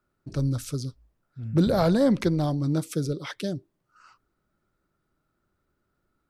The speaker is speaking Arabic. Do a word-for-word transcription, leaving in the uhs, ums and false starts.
تنفذها. بالإعلام كنا عم ننفذ الأحكام.